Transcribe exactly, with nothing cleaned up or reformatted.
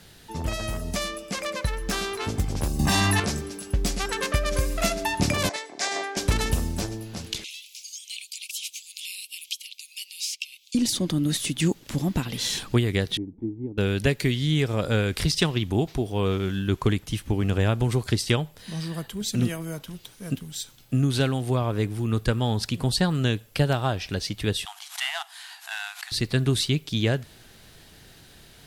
Ils sont dans nos studios pour en parler. Oui, Agathe, j'ai le plaisir de, d'accueillir euh, Christian Ribaud pour euh, le collectif Pour une Réa. Bonjour Christian. Bonjour à tous et meilleurs vœux à toutes et à tous. Nous allons voir avec vous notamment en ce qui concerne Cadarache, la situation militaire, euh, que c'est un dossier qui a